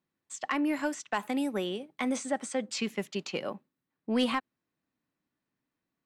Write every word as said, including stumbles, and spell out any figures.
I'm your host, Bethany Lee, and this is episode two fifty-two. We have